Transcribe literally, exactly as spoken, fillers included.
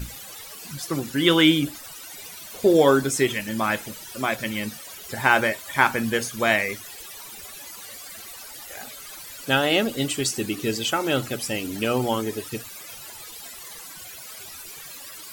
just a really poor decision, in my in my opinion, to have it happen this way. Yeah. Now, I am interested because Ashamion kept saying no longer the fifth.